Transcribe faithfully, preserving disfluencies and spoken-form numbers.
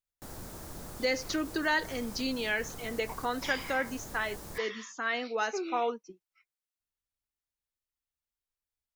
The structural engineers and the contractor decided the design was faulty.